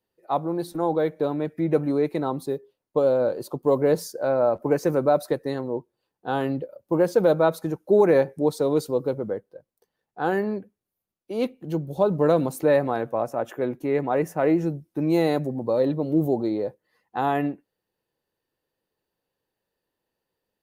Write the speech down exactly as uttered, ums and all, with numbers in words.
आप लोगों ने सुना होगा एक टर्म है पी डब्ल्यू ए के नाम से, इसको प्रोग्रेस प्रोग्रेसिव वेब एप्स कहते हैं हम लोग। एंड प्रोग्रेसिव वेब एप्स के जो कोर है वो सर्विस वर्कर पे बैठता है। एंड एक जो बहुत बड़ा मसला है हमारे पास आजकल के, हमारी सारी जो दुनिया है वो मोबाइल पे मूव हो गई है। एंड